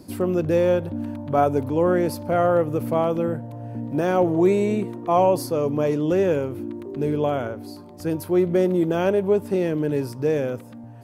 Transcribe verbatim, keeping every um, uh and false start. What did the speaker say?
from the dead by the glorious power of the Father, now we also may live new lives. Since we've been united with Him in His death,